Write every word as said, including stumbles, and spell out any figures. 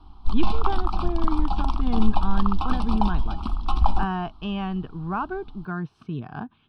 You can kind of swear yourself in on whatever you might like. Uh, and Robert Garcia